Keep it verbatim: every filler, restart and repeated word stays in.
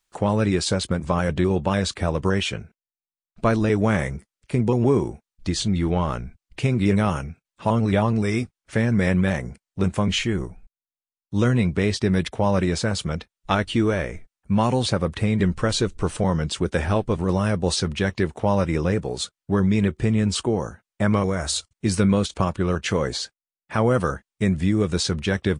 Quality Assessment via Dual Bias Calibration. By Lei Wang, Qingbo Wu, Disen Yuan, Qingying An, Hongliang Li, Fanman Meng, Linfeng Xu. Learning-Based Image Quality Assessment, I Q A, models have obtained impressive performance with the help of reliable subjective quality labels, where Mean Opinion Score, M O S, is the most popular choice. However, in view of the subjective